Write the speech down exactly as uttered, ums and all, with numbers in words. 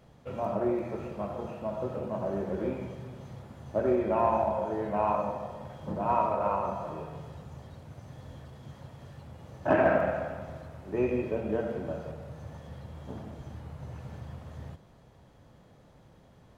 Krishna Hare Krishna Krishna Krishna Hare Hare Hare Ram Hare Ram Ram Ram Hare. Ladies and gentlemen,